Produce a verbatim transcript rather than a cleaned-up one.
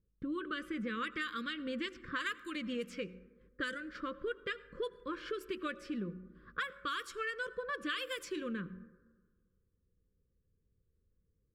Tour বাসে যাওয়াটা আমার মেজাজ খারাপ করে দিয়েছে, কারণ সফরটা খুব অস্বস্তিকর ছিল আর পা ছড়ানোর কোনো জায়গা ছিল না।